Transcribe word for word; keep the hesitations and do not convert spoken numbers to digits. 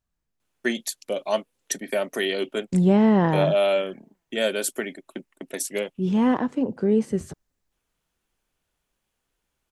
treat, but I'm to be fair, I'm pretty open. Yeah. But um, yeah, that's a pretty good, good good place to go. Yeah, I think Greece is